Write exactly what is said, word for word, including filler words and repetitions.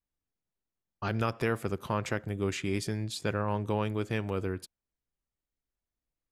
I'm not there for the contract negotiations that are ongoing with him, whether it's